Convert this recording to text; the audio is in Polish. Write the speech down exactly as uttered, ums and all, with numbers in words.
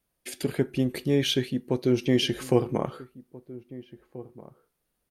w trochę piękniejszych i potężniejszych formach